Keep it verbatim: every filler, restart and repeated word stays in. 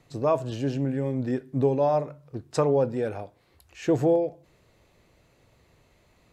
تضاف لجوج مليون دولار الثروه ديالها. شوفوا